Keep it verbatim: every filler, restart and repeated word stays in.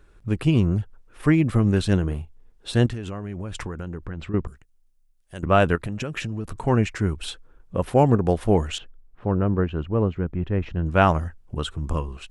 The king, freed from this enemy, sent his army westward under Prince Rupert, and by their conjunction with the Cornish troops, a formidable force, for numbers as well as reputation and valor, was composed.